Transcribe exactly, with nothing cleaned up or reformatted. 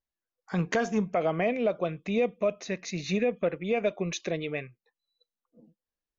En cas d'impagament, la quantia pot ser exigida per via de constrenyiment.